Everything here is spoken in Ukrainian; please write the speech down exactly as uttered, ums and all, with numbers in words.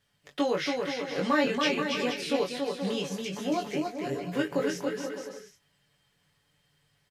Тож, маючи п'ятсот місць квоти, використати